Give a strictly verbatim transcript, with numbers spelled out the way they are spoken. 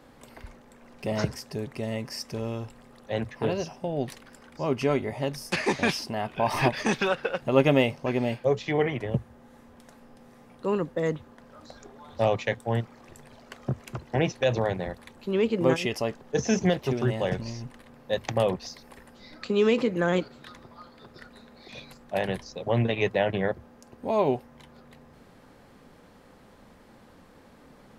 Gangsta, gangsta. And how does it hold? Whoa, Joe, your head's gonna snap off. Hey, look at me, look at me. Oh, gee, what are you doing? Going to bed. Oh, checkpoint. How many beds are in there? Can you make it night? Mochi, it's like this is meant for three players, at most. Can you make it night? And it's when they get down here. Whoa.